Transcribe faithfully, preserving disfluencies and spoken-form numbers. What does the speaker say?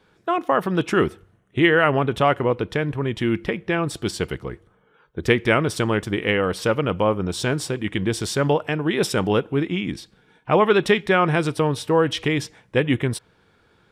Not far from the truth. Here, I want to talk about the ten twenty-two Takedown specifically. The Takedown is similar to the A R seven above in the sense that you can disassemble and reassemble it with ease. However, the Takedown has its own storage case that you can